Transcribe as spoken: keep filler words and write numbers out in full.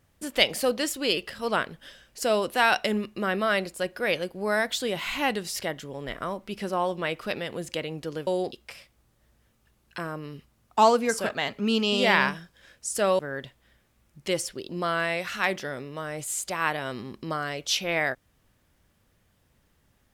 the thing. So this week, hold on. So that in my mind, it's like, great, like we're actually ahead of schedule now because all of my equipment was getting delivered. Um, all of your so, equipment, meaning? Yeah. So this week, my Hydrum, my Statim, my chair.